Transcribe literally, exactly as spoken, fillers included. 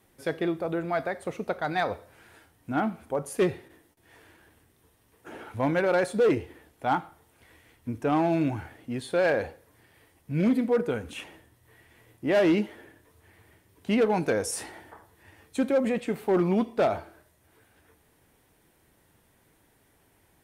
Se aquele lutador de Muay Thai que só chuta canela, né? Pode ser. Vamos melhorar isso daí, tá? Então, isso é muito importante. E aí, o que acontece? Se o teu objetivo for luta,